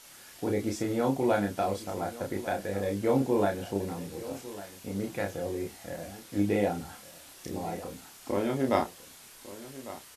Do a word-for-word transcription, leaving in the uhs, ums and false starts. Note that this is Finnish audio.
kuitenkin siinä jonkunlainen taustalla, että pitää tehdä jonkunlainen suunnanmuutos, niin mikä se oli ideana silloin aikoinaan? Toi on hyvä. Toi on hyvä.